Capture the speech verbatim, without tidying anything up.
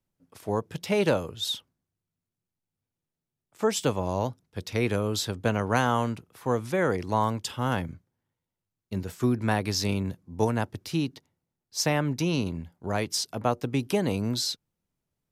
for potatoes. First of all, potatoes have been around for a very long time. In the food magazine Bon Appetit, Sam Dean writes about the beginnings